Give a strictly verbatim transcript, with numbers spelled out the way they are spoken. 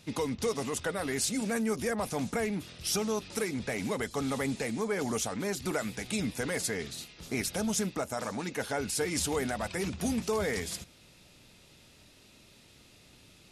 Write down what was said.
Con todos los canales y un año de Amazon Prime, solo treinta y nueve con noventa y nueve euros al mes durante quince meses. Estamos en Plaza Ramón y Cajal seis o en abatel punto es.